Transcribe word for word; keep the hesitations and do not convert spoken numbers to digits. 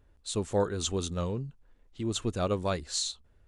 So far as was known, he was without a vice.